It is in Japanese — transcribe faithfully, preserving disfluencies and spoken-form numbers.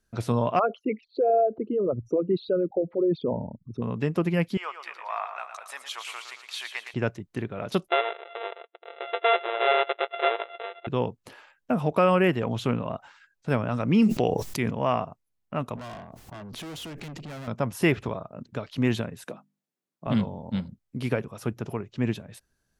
なんかそのアーキテクチャ的にもなんかトラディショナルコーポレーション、その伝統的な企業っていうのはなんか全部少数的集権的だって言ってるから、ちょっとけど、なんか他の例で面白いのは、例えばなんか民法っていうのはなんかまあ、あの中央集権的ななんか多分政府とかが決めるじゃないですか。あの、うんうん、議会とかそういったところで決めるじゃないですか。